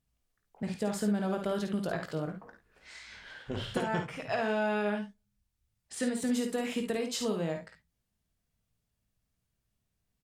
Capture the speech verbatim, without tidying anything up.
nechtěla jsem jmenovat, ale řeknu to aktor, tak uh, si myslím, že to je chytrý člověk.